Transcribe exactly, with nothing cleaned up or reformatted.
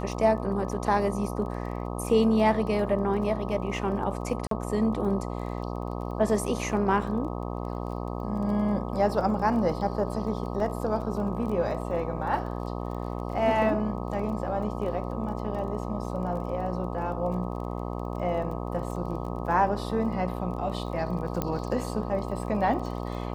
bestärkt. Und heutzutage siehst du Zehnjährige oder Neunjährige, die schon auf TikTok sind und was weiß ich schon machen. Ja, so am Rande. Ich habe tatsächlich letzte Woche so ein Video-Essay gemacht. Ähm, okay. Da ging es aber nicht direkt um Materialismus, sondern eher so darum, ähm, dass so die wahre Schönheit vom Aussterben bedroht ist. So habe ich das genannt.